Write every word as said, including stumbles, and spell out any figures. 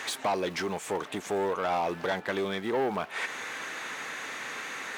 spalla e Juno quarantaquattro al Brancaleone di Roma.